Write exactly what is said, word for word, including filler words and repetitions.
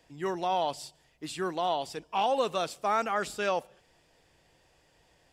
Your loss is your loss. And all of us find ourselves